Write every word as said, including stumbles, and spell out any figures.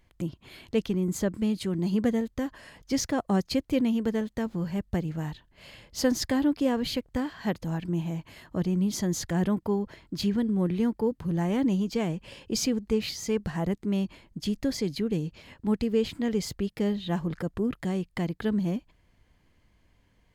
लेकिन इन सब में जो नहीं बदलता, जिसका औचित्य नहीं बदलता, वो है परिवार। संस्कारों की आवश्यकता हर दौर में है और इन्हीं संस्कारों को, जीवन मूल्यों को भुलाया नहीं जाए, इसी उद्देश्य से भारत में जीतों से जुड़े मोटिवेशनल स्पीकर राहुल कपूर का एक कार्यक्रम है